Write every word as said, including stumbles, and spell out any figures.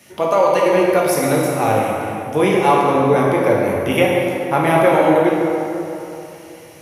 पता होता है कि भाई कब सिग्नल्स आ रहे हैं, वही आप लोगों को यहाँ पे करना है। ठीक है, हम यहाँ पे